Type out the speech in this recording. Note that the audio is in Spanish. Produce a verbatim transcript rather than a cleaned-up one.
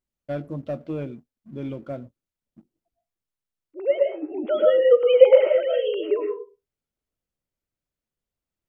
el contacto del, del local.